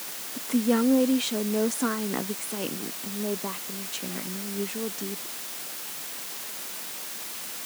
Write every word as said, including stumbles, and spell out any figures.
But the young lady showed no sign of excitement and lay back in her chair in her usual deep